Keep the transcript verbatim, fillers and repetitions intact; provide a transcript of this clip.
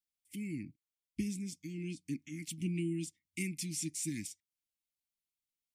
farm business owners and entrepreneurs into success.